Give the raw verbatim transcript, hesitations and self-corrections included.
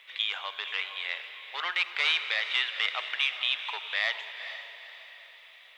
की यहाँ मिल रही है। उन्होंने कई मैचेस में अपनी टीम को मैच